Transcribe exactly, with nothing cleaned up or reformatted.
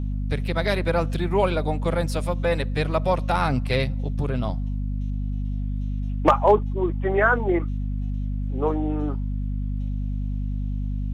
perché magari per altri ruoli la concorrenza fa bene, per la porta anche, oppure no? Ma ultimi anni non,